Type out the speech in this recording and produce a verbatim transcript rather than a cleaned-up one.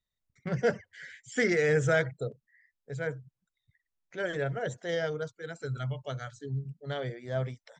Sí, exacto. Exacto. Claro, dirán, no, este a duras penas tendrá para pagarse un- una bebida ahorita.